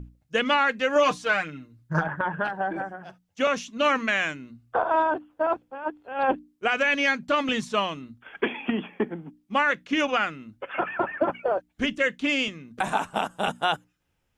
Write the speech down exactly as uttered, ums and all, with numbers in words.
DeMar DeRozan. Josh Norman. LaDainian Tomlinson. Mark Cuban. Peter King.